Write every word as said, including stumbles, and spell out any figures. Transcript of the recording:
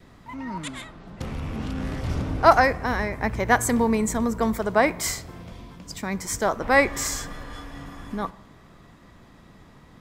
Hmm. Uh-oh, uh-oh. Okay, that symbol means someone's gone for the boat. It's trying to start the boat. Not